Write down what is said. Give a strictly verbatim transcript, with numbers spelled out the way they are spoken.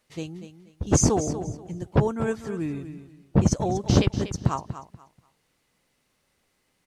he saw, in the corner of the room, his old shepherd's pouch.